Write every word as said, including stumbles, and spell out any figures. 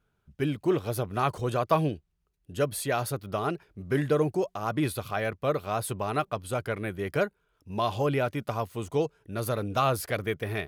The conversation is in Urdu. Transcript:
بالکل غضبناک ہو جاتا ہوں جب سیاست دان بلڈروں کو آبی ذخائر پر غاصبانہ قبضہ کرنے دے کر ماحولیاتی تحفظ کو نظر انداز کر دیتے ہیں۔